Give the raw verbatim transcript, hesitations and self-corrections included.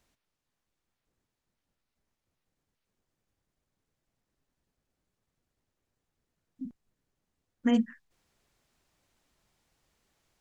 ไม่